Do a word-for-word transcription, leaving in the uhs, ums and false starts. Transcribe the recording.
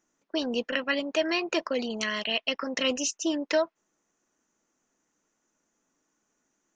Quindi prevalentemente collinare, è contraddistinto?